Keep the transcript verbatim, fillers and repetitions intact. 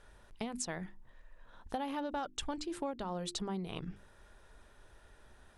Answer: that I have about twenty-four dollars to my name.